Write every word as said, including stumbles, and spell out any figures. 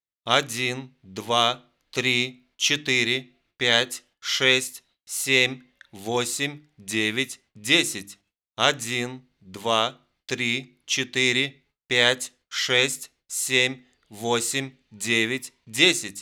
один, два, три, четыре, пять, шесть, семь, восемь, девять, десять. один, два, три, четыре, пять, шесть, семь, восемь, девять, десять.